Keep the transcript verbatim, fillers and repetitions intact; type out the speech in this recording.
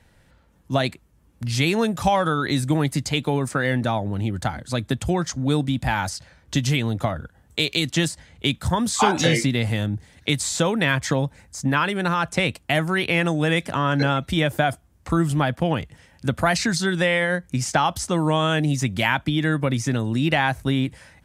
like, Jalen Carter is going to take over for Aaron Donald when he retires. Like, the torch will be passed to Jalen Carter. It, it just, it comes so easy to him. It's so natural. It's not even a hot take. Every analytic on uh, P F F proves my point. The pressures are there. He stops the run. He's a gap eater, but he's an elite athlete.